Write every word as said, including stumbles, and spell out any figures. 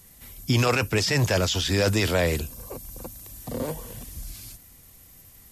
y no representa a la sociedad de Israel.